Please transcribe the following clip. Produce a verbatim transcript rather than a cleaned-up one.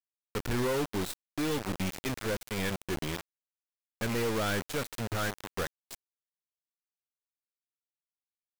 The pirogue was filled with these interesting amphibians, and they arrived just in time for breakfast.